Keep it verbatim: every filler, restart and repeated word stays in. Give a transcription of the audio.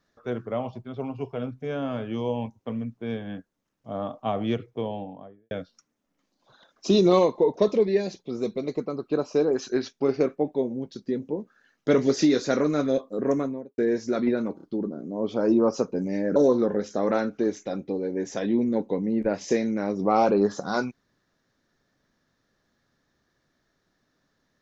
Pero vamos, si tienes alguna sugerencia, yo totalmente uh, abierto a ideas. Sí, no, cu- cuatro días, pues depende qué tanto quieras hacer, es, es, puede ser poco o mucho tiempo, pero pues sí, o sea, Roma, no- Roma Norte es la vida nocturna, ¿no? O sea, ahí vas a tener todos los restaurantes, tanto de desayuno, comida, cenas, bares,